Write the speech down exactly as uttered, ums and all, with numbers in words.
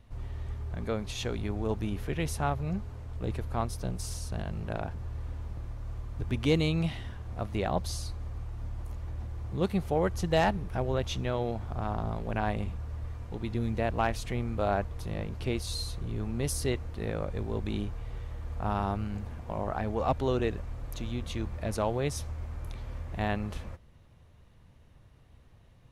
I'm going to show you will be Friedrichshafen, Lake of Constance, and uh, the beginning of the Alps. I'm looking forward to that. I will let you know uh, when I will be doing that live stream, but uh, in case you miss it, uh, it will be um, or I will upload it to YouTube as always. And